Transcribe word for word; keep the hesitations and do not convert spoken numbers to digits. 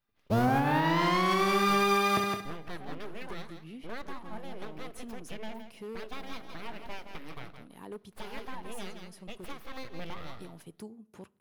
Petit nous amène que on est à l'hôpital, on est en situation de Covid et on fait tout pour